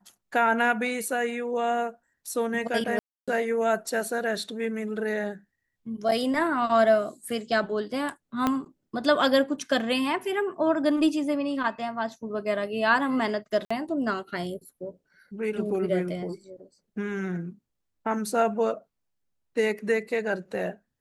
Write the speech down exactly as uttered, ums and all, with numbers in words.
खाना भी सही हुआ, सोने का वही टाइम सही हुआ, अच्छा सा रेस्ट भी मिल रहा है। वही ना। और फिर क्या बोलते हैं हम, मतलब अगर कुछ कर रहे हैं फिर हम और गंदी चीजें भी नहीं खाते हैं फास्ट फूड वगैरह की, यार हम मेहनत कर रहे हैं तो ना खाएं इसको। दूर बिल्कुल भी रहते हैं बिल्कुल। ऐसी चीजों से। हम्म। हम सब देख देख के करते हैं।